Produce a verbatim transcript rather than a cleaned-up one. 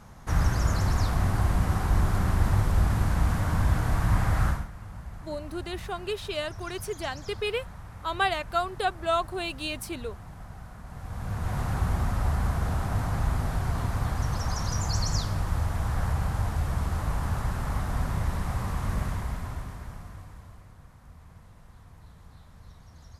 বন্ধুদের সঙ্গে শেয়ার করেছি জানতে পেরে আমার অ্যাকাউন্টটা ব্লক হয়ে গিয়েছিল।